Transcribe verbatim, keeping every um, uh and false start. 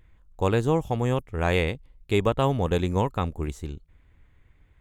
কলেজৰ সময়ত ৰায়ে কেইবাটাও মডেলিঙৰ কাম কৰিছিল।